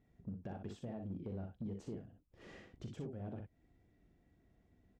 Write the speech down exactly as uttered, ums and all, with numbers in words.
der er besværlige eller irriterende. De to værter